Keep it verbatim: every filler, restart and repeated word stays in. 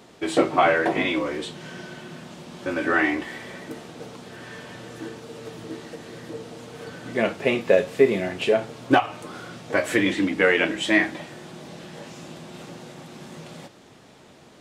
this up higher anyways than the drain. You're gonna paint that fitting, aren't you? No, that fitting's gonna be buried under sand.